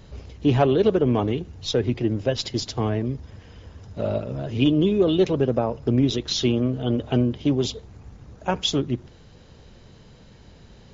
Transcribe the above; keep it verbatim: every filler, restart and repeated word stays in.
He had a little bit of money, so he could invest his time. Uh, he knew a little bit about the music scene, and, and he was absolutely